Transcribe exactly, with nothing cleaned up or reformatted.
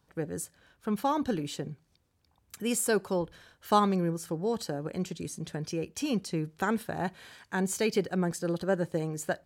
rivers from farm pollution. These so-called farming rules for water were introduced in twenty eighteen to fanfare and stated, amongst a lot of other things, that